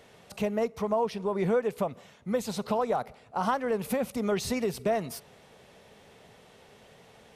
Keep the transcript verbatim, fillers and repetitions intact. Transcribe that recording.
can make promotion. Well, we heard it from Missus Sokolyak, one hundred fifty Mercedes-Benz.